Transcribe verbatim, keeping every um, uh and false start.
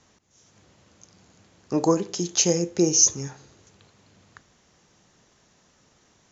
горький чай песня